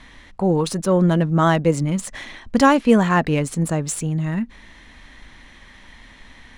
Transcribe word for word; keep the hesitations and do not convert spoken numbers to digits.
Of course, it's all none of my business, but I feel happier since I've seen her.